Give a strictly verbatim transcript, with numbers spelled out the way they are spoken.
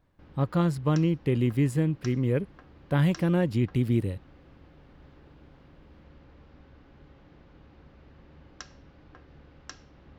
ᱟᱠᱟᱥᱵᱟᱱᱤ television premiere ᱛᱟᱦᱮᱸ ᱠᱟᱱᱟ ᱡᱤ TV ᱨᱮ ᱾